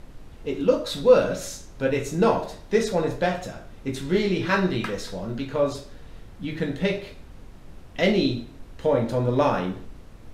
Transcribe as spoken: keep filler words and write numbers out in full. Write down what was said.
It looks worse, but it's not. This one is better. It's really handy, this one, because you can pick any point on the line